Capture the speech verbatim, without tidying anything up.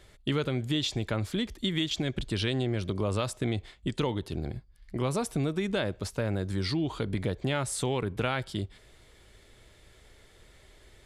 И в этом вечный конфликт и вечное притяжение между глазастыми и трогательными. Глазастым надоедает постоянная движуха, беготня, ссоры, драки.